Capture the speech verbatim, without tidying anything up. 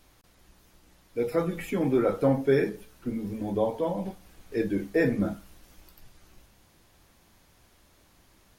La traduction de la tempête, que nous venons d'entendre, est de M.